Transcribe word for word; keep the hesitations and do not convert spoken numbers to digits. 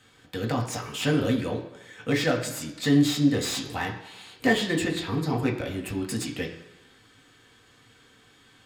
得到掌声而由，而是要自己真心的喜欢，但是呢，却常常会表现出自己对